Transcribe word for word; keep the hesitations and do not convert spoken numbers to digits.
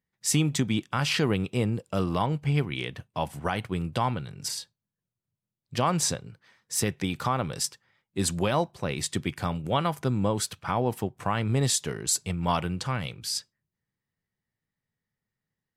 seem to be ushering in a long period of right-wing dominance. Johnson, said The Economist, is well placed to become one of the most powerful prime ministers in modern times.